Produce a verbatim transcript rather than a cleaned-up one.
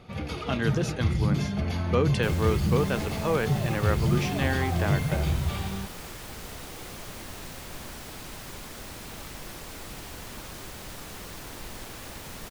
Under this influence, Botev rose both as a poet and a revolutionary Democrat.